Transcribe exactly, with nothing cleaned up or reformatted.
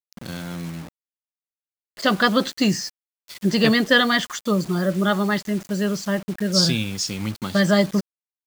Um... Isto é um bocado batutice. Antigamente é... era mais custoso, não era? Demorava mais tempo de fazer o site do que agora. Sim, sim, muito mais. Vais à